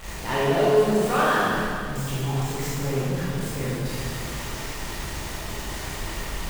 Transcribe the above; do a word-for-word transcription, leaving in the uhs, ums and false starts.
Hello in front. And you want to explain the concept.